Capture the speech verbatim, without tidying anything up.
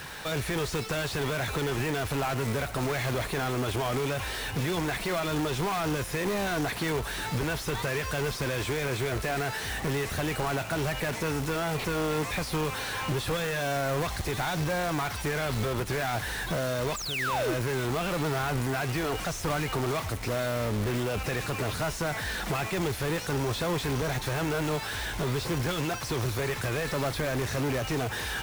ألفين وستة عشر البارح كنا بدينا في العدد رقم واحد وحكينا على المجموعة الأولى، اليوم نحكيو على المجموعة الثانية، نحكيو بنفس الطريقة نفس الأجواء الأجواء نتاعنا اللي تخليكم على الأقل هكا تحسوا بشوية وقت يتعدى مع اقتراب بطبيعة وقت أذان المغرب، نعديو نقصروا عليكم الوقت بطريقتنا الخاصة مع كامل الفريق المشوش. البارح تفهمنا أنه باش نبداو نقصوا في الفريق هذا، طبعا شوية اللي خلوا لي يعطينا